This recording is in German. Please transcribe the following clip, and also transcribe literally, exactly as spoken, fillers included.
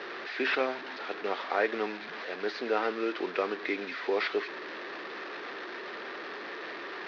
Fischer hat nach eigenem Ermessen gehandelt und damit gegen die Vorschriften